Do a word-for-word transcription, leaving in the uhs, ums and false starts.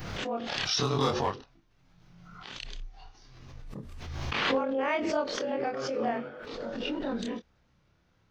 Форт. Что такое форт? Fortnite, собственно, как всегда. Почему так же?